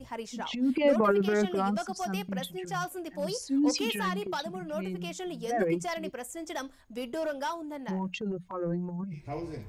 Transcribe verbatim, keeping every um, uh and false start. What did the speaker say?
హరీష్ రావు నోటిఫికేషన్లు ఇవ్వకపోతే ప్రశ్నించాల్సింది పోయి ఒకేసారి పదమూడు నోటిఫికేషన్లు ఎందుకు ఇచ్చారని ప్రశ్నించడం విడ్డూరంగా ఉందన్నారు.